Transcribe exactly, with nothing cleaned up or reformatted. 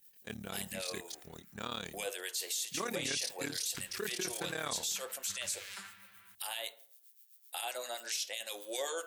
and ninety-six point nine. Whether it's a situation, whether it's an individual, whether it's a circumstance, I I don't understand a word